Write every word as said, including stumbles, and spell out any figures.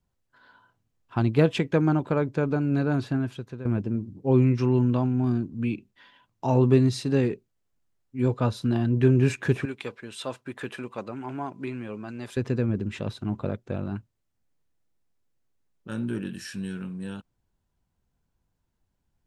Hani gerçekten ben o karakterden nedense nefret edemedim. Oyunculuğundan mı bir albenisi de yok aslında. Yani dümdüz kötülük yapıyor. Saf bir kötülük adam ama bilmiyorum, ben nefret edemedim şahsen o karakterden. Ben de öyle düşünüyorum ya.